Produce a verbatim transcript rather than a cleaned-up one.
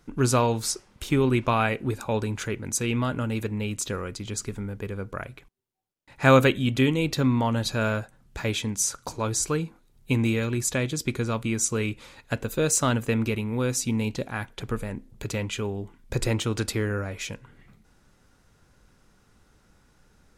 resolves purely by withholding treatment. So you might not even need steroids, you just give them a bit of a break. However, you do need to monitor patients closely in the early stages, because obviously at the first sign of them getting worse, you need to act to prevent potential potential deterioration.